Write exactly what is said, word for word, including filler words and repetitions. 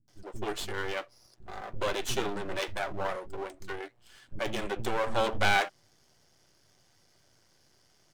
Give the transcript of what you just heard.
the force area, uh, but it should eliminate that water going through. Again, the door hold back